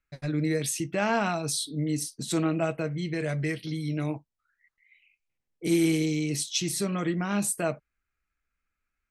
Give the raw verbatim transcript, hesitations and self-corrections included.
all'università mi sono andata a vivere a Berlino e ci sono rimasta